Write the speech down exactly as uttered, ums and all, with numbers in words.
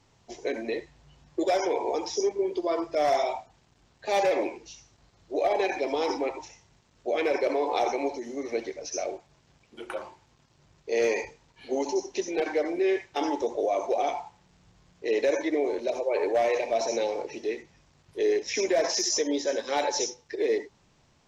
fudhanne dhugaama wanti sun hundumtu wanta kaadamu bu'aan argamaan ma dhufe bu'aan argamaa argamuutu iyyuu irra jira islaamu dirqama eh guutuutti hin argamne amni tokko waa bu'aa eh dargino lafa waa'ee lafa sana fide feudal system sana haadha se